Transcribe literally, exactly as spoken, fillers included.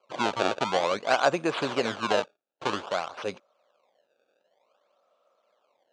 see a passing ball. Like, I, I think this thing's going to heat up pretty fast. Like,